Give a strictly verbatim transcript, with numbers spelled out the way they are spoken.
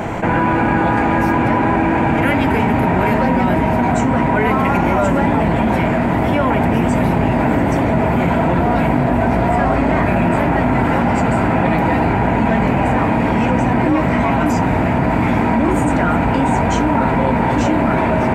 이러니까 이렇게 모래가 나와서 원래 저렇게 내려가는 이제 피용을 좀 해주시고. Next stop is Chuan. Chuan.